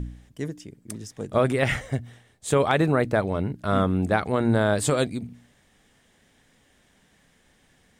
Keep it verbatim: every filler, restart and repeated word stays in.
give it to you. You just played. Oh yeah. So I didn't write that one. Um, that one. Uh, so. Uh,